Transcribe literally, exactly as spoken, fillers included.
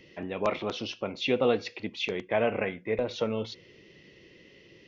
Llavors la suspensió de la inscripció i que ara es reitera són els